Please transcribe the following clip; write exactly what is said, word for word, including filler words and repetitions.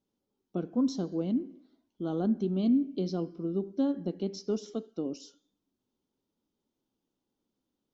Per consegüent, l'alentiment és el producte d'aquests dos factors.